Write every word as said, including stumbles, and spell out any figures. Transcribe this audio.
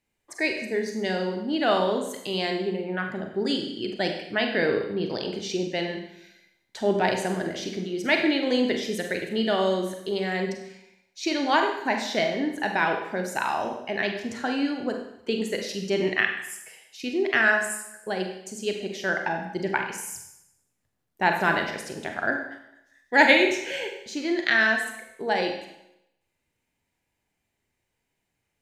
It's great because there's no needles and, you know, you're not going to bleed, like micro needling, because she had been told by someone that she could use microneedling, but she's afraid of needles. And she had a lot of questions about ProCell, and I can tell you what things that she didn't ask. She didn't ask, like, to see a picture of the device. That's not interesting to her, right? She didn't ask, like,